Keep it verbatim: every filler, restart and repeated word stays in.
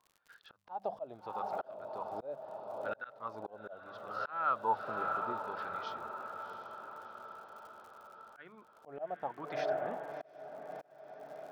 שאתה תוכל למצוא את עצמך בתוך זה, ולדעת מה זה גורם להרגיש לך באופן ייחודי ובאופן אישי. האם עולם התרבות ישתנה?